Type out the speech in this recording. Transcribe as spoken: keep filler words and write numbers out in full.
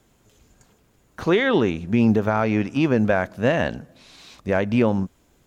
clearly being devalued even back then. The ideal